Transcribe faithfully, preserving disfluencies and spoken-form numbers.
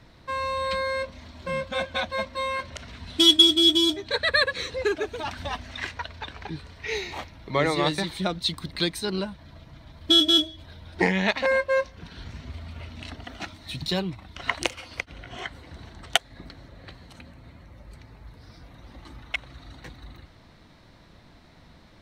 Bon, allez, on va vas-y, faire... fais un petit coup de klaxon là. Tu te calmes.